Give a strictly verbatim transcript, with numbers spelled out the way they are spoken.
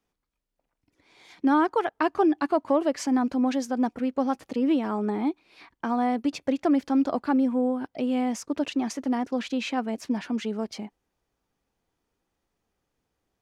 No a ako, ako, akokoľvek sa nám to môže zdať na prvý pohľad triviálne, ale byť prítomný v tomto okamihu je skutočne asi tá najdôležitejšia vec v našom živote.